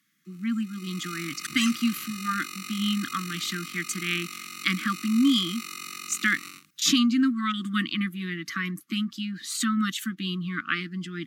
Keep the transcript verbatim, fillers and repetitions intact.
Really, really enjoy it. Thank you for being on my show here today and helping me start changing the world one interview at a time. Thank you so much for being here. I have enjoyed